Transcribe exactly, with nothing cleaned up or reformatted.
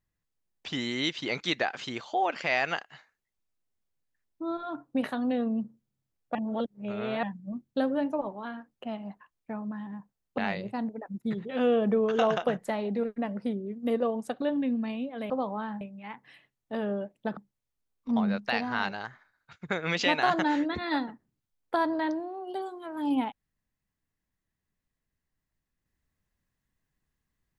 ผีผีอังกฤษอะผีโคตรแค้นอะเออมีครั้งหนึ่งไปโรงแรฮะมแล้วเพื่อนก็บอกว่าแกเรามาเปิดหนังด้วยกันดูหนังผีเออดูเราเปิดใจดูหนังผีในโรงสักเรื่องหนึ่งไหมอะไรก็บอกว่าอย่างเงี้ยเออแล้วก็อืมของจะแตก็ได้กหานะไม่ใช่นะแล้วตอนนั้นน่ะตอนนั้นเรื่องอะไรอ่ะ